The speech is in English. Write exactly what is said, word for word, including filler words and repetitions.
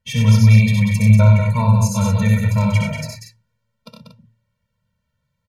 She was made to retain back the promise on a different contract.